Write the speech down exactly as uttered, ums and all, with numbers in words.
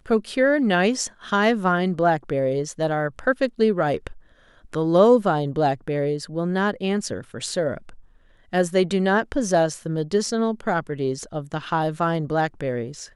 Procure nice high-vine blackberries that are perfectly ripe. The low-vine blackberries will not answer for syrup, as they do not possess the medicinal properties of the high-vine blackberries.